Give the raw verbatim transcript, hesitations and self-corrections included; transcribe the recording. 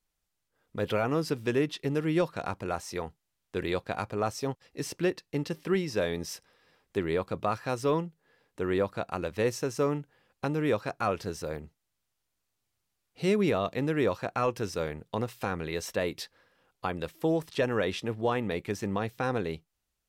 Medrano is a village in the Rioja Appellation. The Rioja Appellation is split into three zones: the Rioja Baja zone, the Rioja Alavesa zone, and the Rioja Alta zone. Here we are in the Rioja Alta zone on a family estate. I'm the fourth generation of winemakers in my family.